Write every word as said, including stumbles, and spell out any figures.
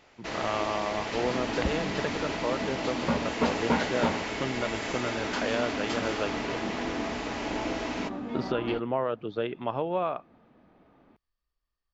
آه هو مبدئيًا كده، كده الحوار ليه طفرة، بس دي حاجة سُنّة من سُنَن الحياة زيّها زي زي المرض وزي ما هو